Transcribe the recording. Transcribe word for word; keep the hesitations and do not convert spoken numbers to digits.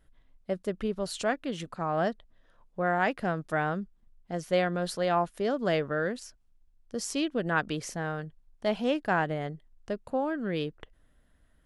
If the people struck, as you call it, where I come from, as they are mostly all field laborers, the seed would not be sown, the hay got in, the corn reaped.